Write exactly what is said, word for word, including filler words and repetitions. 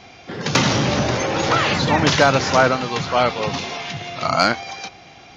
Stormy's got to slide under those fireballs. Alright.